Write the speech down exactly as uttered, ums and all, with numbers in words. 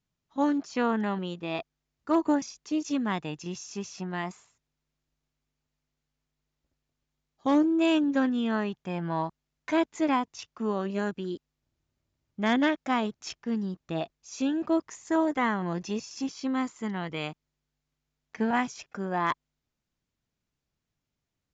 本庁のみでごごしちじまで実施します。本年度においても、桂地区及びななかい地区にて申告相談を実施しますので、詳しくは